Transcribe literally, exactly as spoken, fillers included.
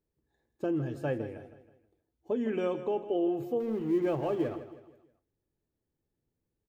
真係犀利啊！可以掠過暴風雨嘅海洋。